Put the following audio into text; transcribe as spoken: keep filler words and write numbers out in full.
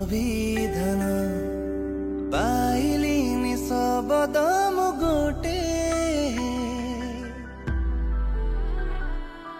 विधान पाइलिनी सबदम गोटे